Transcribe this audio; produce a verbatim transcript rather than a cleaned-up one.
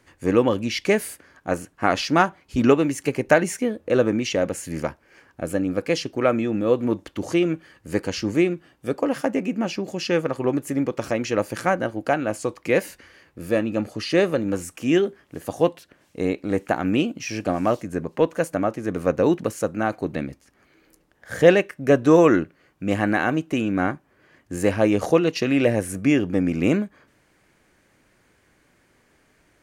ולא מרגיש כיף, אז האשמה היא לא במזקקת טליסקר, אלא במי שהיה בסביבה. אז אני מבקש שכולם יהיו מאוד מאוד פתוחים וקשובים, וכל אחד יגיד מה שהוא חושב. אנחנו לא מצילים פה את החיים של אף אחד, אנחנו כאן לעשות כיף, ואני גם חושב, אני מזכיר, לפחות אה, לטעמי, אני חושב שגם אמרתי את זה בפודקאסט, אמרתי את זה בוודאות בסדנה הקודמת. חלק גדול מהנאה מטעימה, זה היכולת שלי להסביר במילים,